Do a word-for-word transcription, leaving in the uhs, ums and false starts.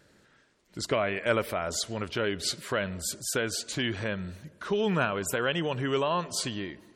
This guy, Eliphaz, one of Job's friends, says to him, "Call now, is there anyone who will answer you?"